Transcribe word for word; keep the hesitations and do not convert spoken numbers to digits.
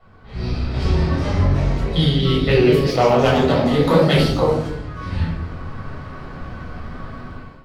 Y él estaba hablando también con México.